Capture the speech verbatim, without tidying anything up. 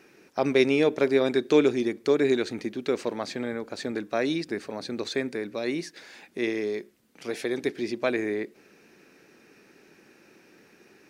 Han venido prácticamente todos los directores de los institutos de formación en educación del país, de formación docente del país, eh, referentes principales de